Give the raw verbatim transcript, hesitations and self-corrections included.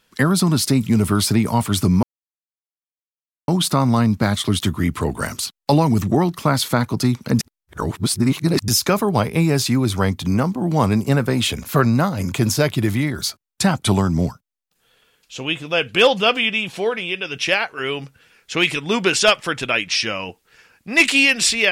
Arizona State University offers the most online bachelor's degree programs, along with world-class faculty and discover why A S U is ranked number one in innovation for nine consecutive years. Tap to learn more. So we can let Bill W D forty into the chat room so he can lube us up for tonight's show. Nikki in Seattle.